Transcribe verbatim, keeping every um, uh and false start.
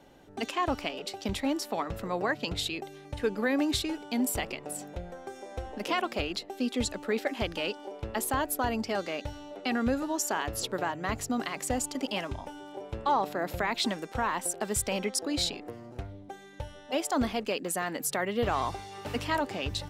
The cattle cage can transform from a working chute to a grooming chute in seconds. The cattle cage features a Preferred headgate, a side-sliding tailgate, and removable sides to provide maximum access to the animal, all for a fraction of the price of a standard squeeze chute. Based on the headgate design that started it all, the cattle cage